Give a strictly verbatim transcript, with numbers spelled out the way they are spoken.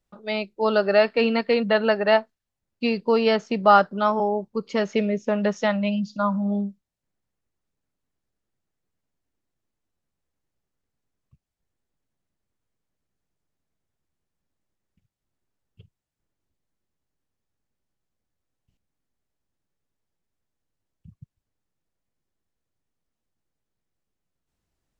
मेरे को लग रहा है, कहीं ना कहीं डर लग रहा है कि कोई ऐसी बात ना हो, कुछ ऐसी मिसअंडरस्टैंडिंग्स ना हो।